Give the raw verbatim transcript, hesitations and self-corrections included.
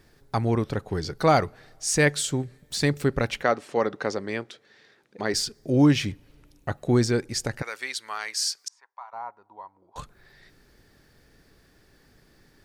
Amor, outra coisa. Claro, sexo sempre foi praticado fora do casamento, mas hoje a coisa está cada vez mais separada do amor.